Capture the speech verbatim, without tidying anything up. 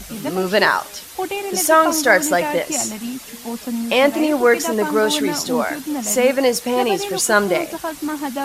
moving out. The song starts like this. Anthony works in the grocery store, saving his panties for someday.